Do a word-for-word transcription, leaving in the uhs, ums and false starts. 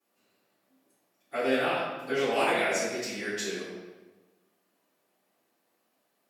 Are they not? There's a lot of guys that get to year two.